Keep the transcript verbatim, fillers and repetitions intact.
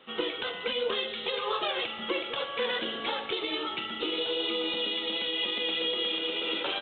Christmas, we wish you a Merry Christmas and a Happy New Year.